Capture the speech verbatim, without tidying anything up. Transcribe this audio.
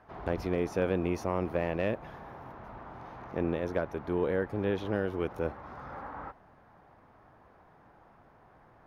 nineteen eighty-seven Nissan Vanette, and it's got the dual air conditioners with the